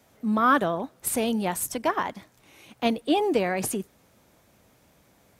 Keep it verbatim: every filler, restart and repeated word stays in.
model saying yes to God. And in there, I see